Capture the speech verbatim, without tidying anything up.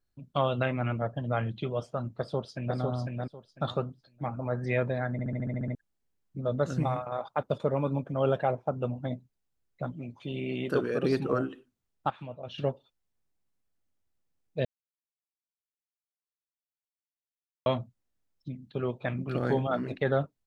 اه دايما انا بعتمد على اليوتيوب اصلا كسورس ان انا اخد معلومات زياده يعني. ب- مم. بسمع حتى في الرمض، ممكن اقول لك على حد معين. كان في طب يا دكتور ريت قول اسمه لي. احمد اشرف. اه قلت له كان طيب جلوكوما قبل جميل. كده.